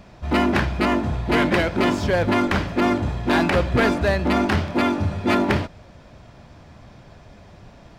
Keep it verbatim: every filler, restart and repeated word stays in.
Premier Khrushchev and the president